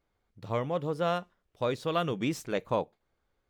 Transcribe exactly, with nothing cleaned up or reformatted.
ধৰ্ম্মধ্বজা ফয়চলা novice লেখক